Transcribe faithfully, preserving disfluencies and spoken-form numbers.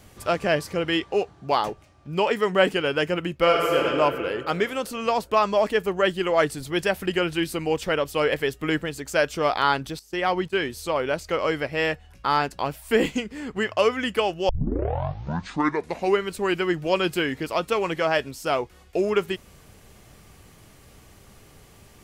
Okay, it's going to be... Oh, wow. Not even regular. They're going to be burnt together. Lovely. And moving on to the last blind market of the regular items. We're definitely going to do some more trade-ups, though, if it's blueprints, et cetera. And just see how we do. So, let's go over here. And I think we've only got one. We'll trade up the whole inventory that we want to do. Because I don't want to go ahead and sell all of the...